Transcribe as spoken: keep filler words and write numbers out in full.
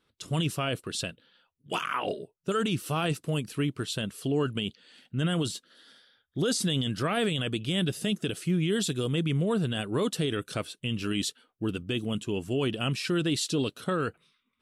twenty-five percent. Wow, thirty-five point three percent floored me. And then I was listening and driving, and I began to think that a few years ago, maybe more than that, rotator cuff injuries were the big one to avoid. I'm sure they still occur,